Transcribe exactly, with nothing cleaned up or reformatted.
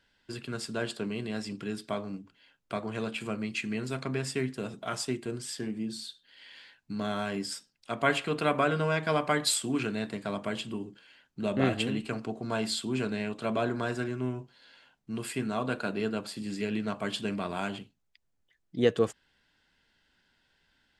aqui na cidade também, né? As empresas pagam, pagam relativamente menos, eu acabei aceita- aceitando esse serviço. Mas a parte que eu trabalho não é aquela parte suja, né? Tem aquela parte do, do abate ali Uhum. que é um pouco mais suja, né? Eu trabalho mais ali no, no final da cadeia, dá pra se dizer ali na parte da embalagem. E a tua